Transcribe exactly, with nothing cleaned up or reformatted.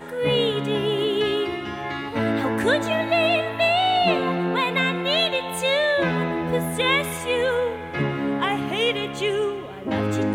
greedy. How could you leave me when I needed to possess you? I hated you, I loved you